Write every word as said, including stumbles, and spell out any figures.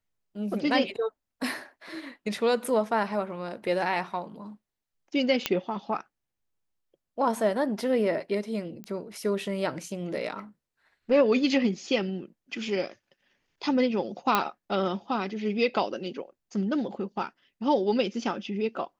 嗯哼，我最近那你就你除了做饭还有什么别的爱好吗？最近在学画画，哇塞，那你这个也也挺就修身养性的呀。没有，我一直很羡慕，就是他们那种画，呃，画就是约稿的那种，怎么那么会画？然后我每次想要去约稿，